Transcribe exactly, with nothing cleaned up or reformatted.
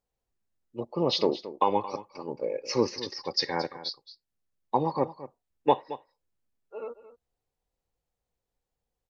僕のはちょっと甘かったので、そうですね、ちょっとそこは違いあるかもしれない。甘かった。まあ、